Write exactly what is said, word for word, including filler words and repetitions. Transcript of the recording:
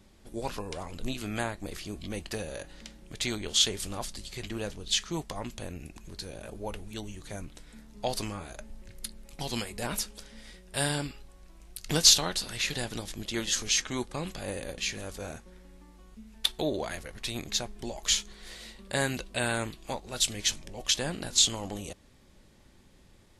water around, and even magma if you make the material safe enough that you can do that with a screw pump, and with a water wheel you can automate automate that. Um, let's start. I should have enough materials for a screw pump. I uh, should have a oh I have everything except blocks. And um, well, let's make some blocks then. That's normally